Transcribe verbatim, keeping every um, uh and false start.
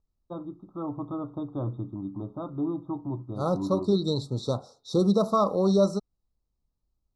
Gittik ve o fotoğrafı tekrar çekindik mesela. Beni çok mutlu etti. Ha, çok ilginçmiş ya. Şey, bir defa o yazı